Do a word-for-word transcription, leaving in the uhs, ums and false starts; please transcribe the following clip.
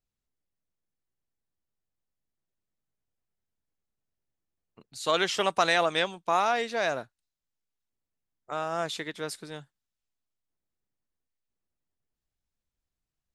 Só deixou na panela mesmo, pá, e já era. Ah, achei que tivesse cozinhado.